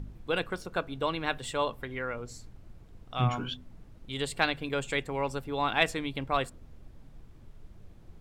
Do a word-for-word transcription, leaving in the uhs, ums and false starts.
win a Crystal Cup, you don't even have to show up for Euros. Um, Interesting. You just kind of can go straight to Worlds if you want. I assume you can probably